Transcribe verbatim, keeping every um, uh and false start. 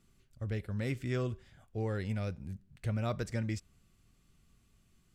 or Baker Mayfield, or, you know, coming up, it's going to be